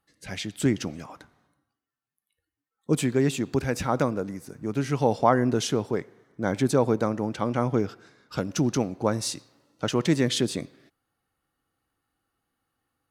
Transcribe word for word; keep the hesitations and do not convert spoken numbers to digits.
才是最重要的。我举个也许不太恰当的例子，有的时候华人的社会乃至教会当中常常会很注重关系。他说这件事情